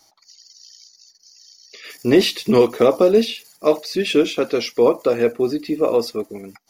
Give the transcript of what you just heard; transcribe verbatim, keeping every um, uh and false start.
Nicht nur körperlich, auch psychisch hat der Sport daher positive Auswirkungen.